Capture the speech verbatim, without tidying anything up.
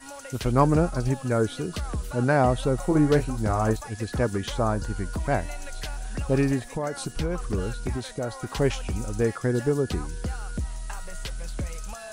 The phenomena of hypnosis are now so fully recognised as established scientific facts that it is quite superfluous to discuss the question of their credibility.